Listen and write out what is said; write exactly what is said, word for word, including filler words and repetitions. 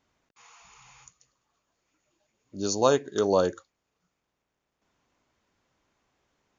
дизлайк и лайк